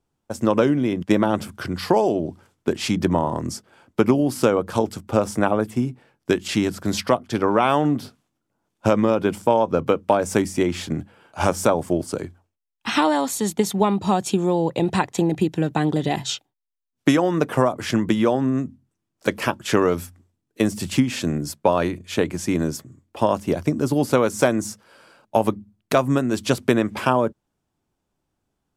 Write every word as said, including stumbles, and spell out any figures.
That's not only the amount of control that she demands, but also a cult of personality that she has constructed around her murdered father, but by association herself also. How else is this one-party rule impacting the people of Bangladesh? Beyond the corruption, beyond the capture of institutions by Sheikh Hasina's party, I think there's also a sense of a government that's just been empowered.